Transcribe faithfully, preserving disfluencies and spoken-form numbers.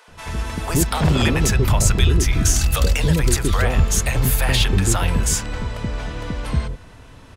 With unlimited possibilities for innovative brands and fashion designers.